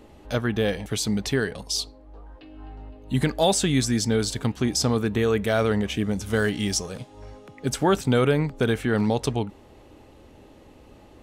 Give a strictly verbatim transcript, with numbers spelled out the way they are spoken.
every day for some materials. You can also use these nodes to complete some of the daily gathering achievements very easily. It's worth noting that if you're in multiple